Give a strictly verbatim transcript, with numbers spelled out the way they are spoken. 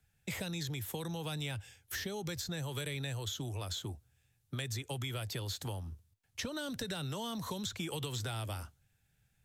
Mechanizmy formovania všeobecného verejného súhlasu medzi obyvateľstvom. Čo nám teda Noam Chomsky odovzdáva?